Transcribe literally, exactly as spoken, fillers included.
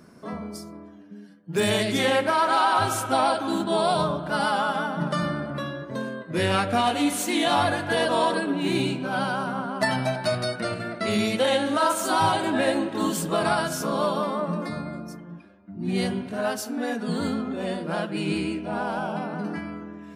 de llegar hasta tu boca, de acariciarte dormida y de enlazarme en tus brazos mientras me dure la vida.